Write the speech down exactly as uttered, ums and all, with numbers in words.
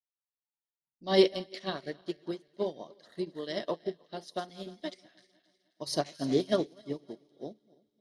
Mae encar yn digwydd bod rhywle o gwmpas fan hyn bellach, os all hynny helpu o gwbl.